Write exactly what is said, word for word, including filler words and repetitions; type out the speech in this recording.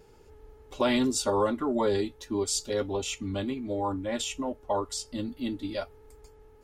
Plans are underway to establish many more national parks in India.